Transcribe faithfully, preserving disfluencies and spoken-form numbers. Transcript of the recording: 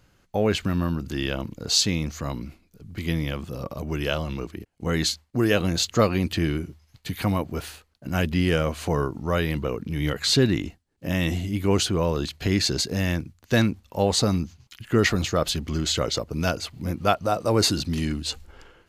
always remember the um, scene from the beginning of the, a Woody Allen movie where he's, Woody Allen is struggling to, to come up with an idea for writing about New York City. And he goes through all these paces, and then all of a sudden, Gershwin's Rhapsody Blues starts up, and that's that that, that was his muse.